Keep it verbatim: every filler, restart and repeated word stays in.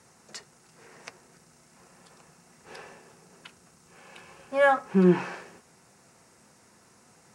You know, hmm.